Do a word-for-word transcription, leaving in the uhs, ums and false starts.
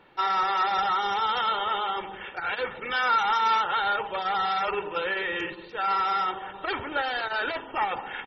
عفنا بارض الشام طفلة للطاف